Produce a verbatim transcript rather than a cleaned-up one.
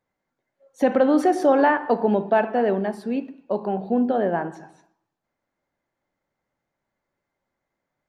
Se produce sola o como parte de una suite o conjunto de danzas.